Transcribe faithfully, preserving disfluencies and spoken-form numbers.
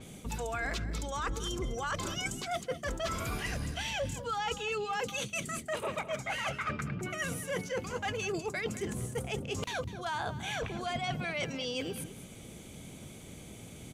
For blocky walkies? Blocky walkies is such a funny word to say. Well, whatever it means.